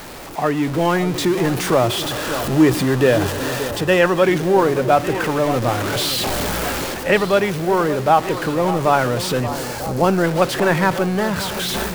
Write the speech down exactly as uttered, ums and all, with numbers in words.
are you going to entrust with your death? Today, everybody's worried about the coronavirus. Everybody's worried about the coronavirus and wondering what's going to happen next.